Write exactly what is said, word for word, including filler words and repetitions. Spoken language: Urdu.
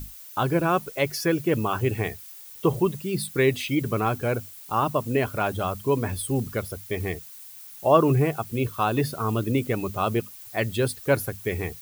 اگر آپ ایکسل کے ماہر ہیں تو خود کی اسپریڈ شیٹ بنا کر آپ اپنے اخراجات کو محسوب کر سکتے ہیں اور انہیں اپنی خالص آمدنی کے مطابق ایڈجسٹ کر سکتے ہیں۔